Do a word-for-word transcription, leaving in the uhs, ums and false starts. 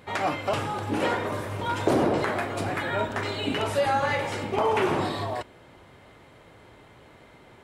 Você, Alex!